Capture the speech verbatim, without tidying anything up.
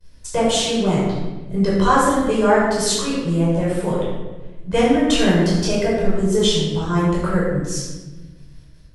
steps she went, and deposited the ark discreetly at their foot, then returned to take up her position behind the curtains.